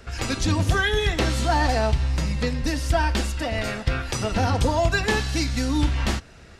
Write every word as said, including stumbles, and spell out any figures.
But your friends laugh, even this I can stand, but I wanna keep you.